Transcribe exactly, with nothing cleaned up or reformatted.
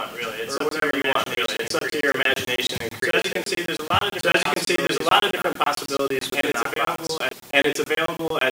Not really. It's or whatever you want. Really. It's up to your imagination and creativity. So as you can see, there's a lot of different, so as you can see, there's a lot of different possibilities, and it's available. At, and it's available at